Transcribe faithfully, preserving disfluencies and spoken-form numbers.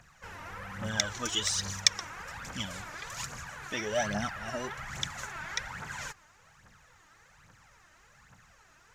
Uh, we'll just, you know, figure that out, I hope.